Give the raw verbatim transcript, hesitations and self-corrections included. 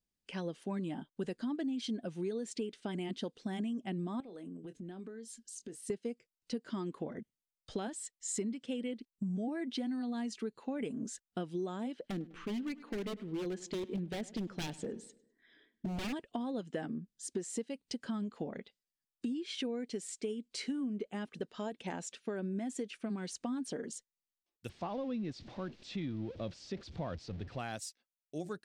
California, with a combination of real estate financial planning and modeling with numbers specific to Concord, plus syndicated, more generalized recordings of live and pre-recorded real estate investing classes. Not all of them specific to Concord. Be sure to stay tuned after the podcast for a message from our sponsors. The following is part two of six parts of the class, Overcoming